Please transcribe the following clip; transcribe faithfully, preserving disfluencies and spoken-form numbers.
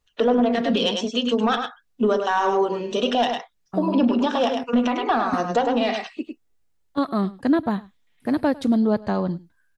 Itulah mereka tuh di N C T cuma dua tahun. Jadi kayak aku Oh. menyebutnya kayak mereka ini magang ya. Uh-uh. Kenapa? Kenapa cuma dua tahun?